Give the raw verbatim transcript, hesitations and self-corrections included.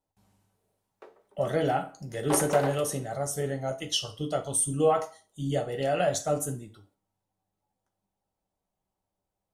Horrela, geroz eta edozein arrazoirengatik sortutako zuloak ia berehala estaltzen ditu.